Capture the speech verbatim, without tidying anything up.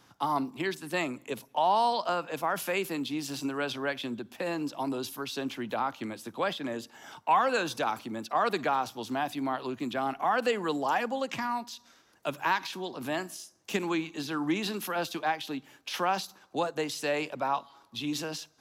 Um, here's the thing. If all of, if our faith in Jesus and the resurrection depends on those first century documents, the question is, are those documents, are the Gospels, Matthew, Mark, Luke, and John, are they reliable accounts of actual events? Can we, is there reason for us to actually trust what they say about Jesus?